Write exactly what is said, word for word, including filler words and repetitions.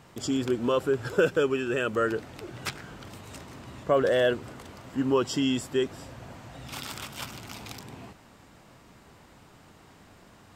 Cheese McMuffin, which is a hamburger. Probably add a few more cheese sticks.